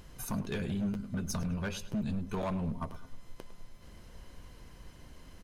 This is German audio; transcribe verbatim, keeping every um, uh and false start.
fand er ihn mit seinen Rechten in Dornum ab.